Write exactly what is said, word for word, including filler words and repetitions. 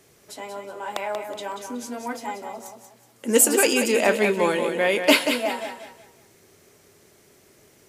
Tangled in my hair with the Johnsons, no more tangles. And this is what you do every morning, right? Yeah.